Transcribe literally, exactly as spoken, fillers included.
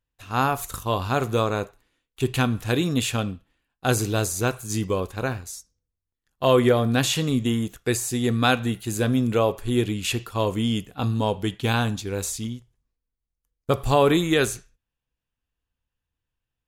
هفت خواهر دارد که کمترینشان از لذت زیباتر است. آیا نشنیدید قصه مردی که زمین را پی ریشه کاوید اما به گنج رسید و پاری از